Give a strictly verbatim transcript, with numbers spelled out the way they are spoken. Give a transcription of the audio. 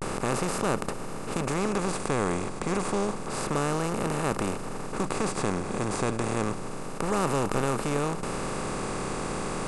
As he slept, he dreamed of his fairy, beautiful, smiling, and happy, who kissed him and said to him, "Bravo, Pinocchio!